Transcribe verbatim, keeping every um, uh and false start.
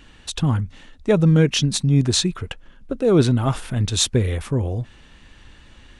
This time the other merchants knew the secret, but there was enough and to spare for all.